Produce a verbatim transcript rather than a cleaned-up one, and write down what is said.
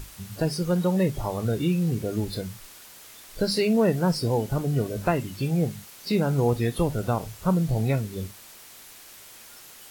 在四分钟内跑完了一英里的路程。这是因为那时候他们有了代理经验，既然罗杰做得到，他们同样也